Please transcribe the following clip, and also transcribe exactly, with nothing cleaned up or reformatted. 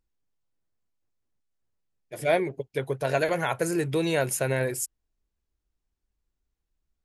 فاهم؟ كنت كنت غالبا هعتزل الدنيا السنه